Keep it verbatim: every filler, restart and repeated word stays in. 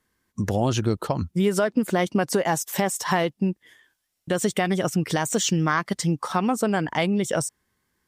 Branche gekommen? Wir sollten vielleicht mal zuerst festhalten, dass ich gar nicht aus dem klassischen Marketing komme, sondern eigentlich aus